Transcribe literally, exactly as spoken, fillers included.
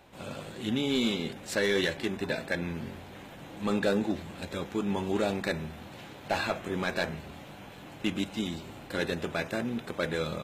Uh, ini saya yakin tidak akan mengganggu ataupun mengurangkan tahap perkhidmatan P B T Kerajaan Tempatan kepada